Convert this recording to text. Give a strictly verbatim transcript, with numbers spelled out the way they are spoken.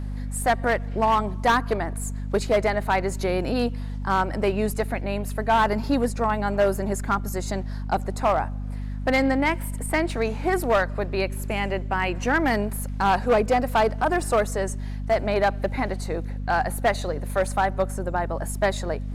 separate long documents, which he identified as J and E, um, and they used different names for God, and he was drawing on those in his composition of the Torah. But in the next century, his work would be expanded by Germans uh, who identified other sources that made up the Pentateuch, uh, especially the first five books of the Bible, especially.